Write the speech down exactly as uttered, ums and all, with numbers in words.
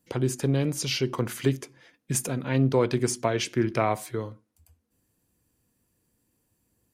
Der palästinensische Konflikt ist ein eindeutiges Beispiel dafür.